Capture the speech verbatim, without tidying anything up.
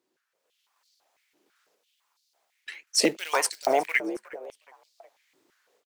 Sí, pero es que también por